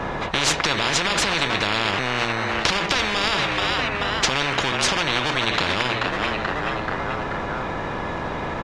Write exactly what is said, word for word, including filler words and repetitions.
이십 대 마지막 생일입니다. 음, 더럽다 임마. 저는 곧 서른일곱이니까요.